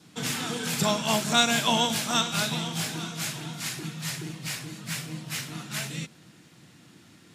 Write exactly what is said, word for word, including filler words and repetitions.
تا آخر عمر علی